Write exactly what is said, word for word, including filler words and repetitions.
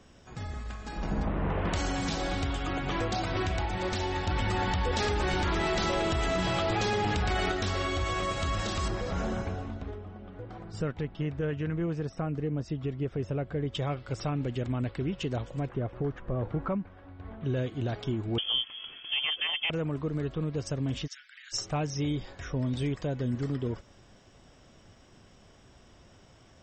سرټکی د جنوبي وزیرستان درې مسیح جرګې فیصله کړې چې هغه کسان به جرمانه کوي چې د حکومت یا فوج په حکم له علاقې وو. د ملګرو ملتونو د سرمنشي استازي ښوونځیو ته د نجونو د